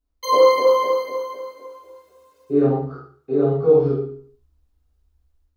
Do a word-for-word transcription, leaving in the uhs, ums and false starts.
Et, en- et encore je